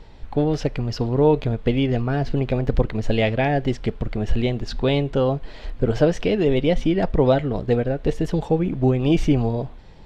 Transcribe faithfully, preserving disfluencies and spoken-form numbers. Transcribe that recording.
cosa que me sobró, que me pedí de más únicamente porque me salía gratis, que porque me salía en descuento. Pero ¿sabes qué? Deberías ir a probarlo. De verdad, este es un hobby buenísimo.